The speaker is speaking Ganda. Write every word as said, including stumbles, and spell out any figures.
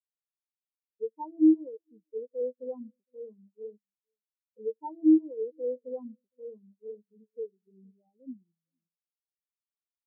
Ebikalembeeti ebikozesebwa mu kukola omugole. Ebikalembeeti ebikozesebwa mu kukola omugole kuliko ebijanjaalo n'ebirala.